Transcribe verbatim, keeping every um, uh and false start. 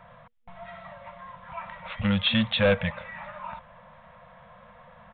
включи чапик.